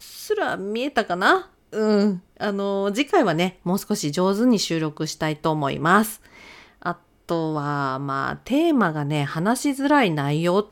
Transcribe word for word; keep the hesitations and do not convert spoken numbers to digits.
すら見えたかな。うん。あの、次回はね、もう少し上手に収録したいと思います。あとは、まあ、テーマがね、話しづらい内容っ